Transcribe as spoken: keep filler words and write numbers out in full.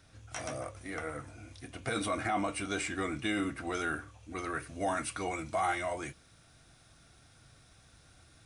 uh, you know, it depends on how much of this you're going to do to whether whether it warrants going and buying all the